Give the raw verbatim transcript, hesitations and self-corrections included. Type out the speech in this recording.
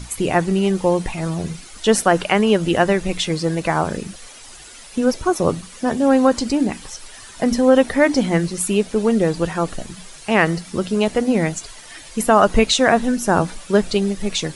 It's the ebony and gold paneling, just like any of the other pictures in the gallery. He was puzzled, not knowing what to do next, until it occurred to him to see if the windows would help him, and, looking at the nearest, he saw a picture of himself lifting the picture